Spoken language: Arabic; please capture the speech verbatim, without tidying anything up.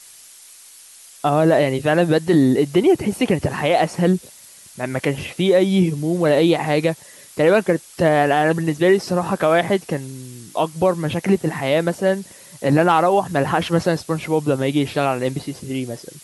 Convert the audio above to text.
اه لا يعني فعلا بجد ال- الدنيا تحس كانت الحياة اسهل. ما ما كانش فيه اي هموم ولا اي حاجة. تقريبا كانت انا بالنسبة لي الصراحة كواحد كان اكبر مشاكلي في الحياة مثلا اللي انا اروح ملحقش مثلا سبونج بوب لما يجي يشتغل على ام بي سي ثري مثلا.